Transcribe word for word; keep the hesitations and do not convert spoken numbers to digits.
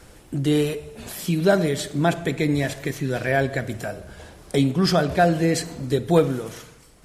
de ciudades más pequeñas que Ciudad Real capital, e incluso alcaldes de pueblos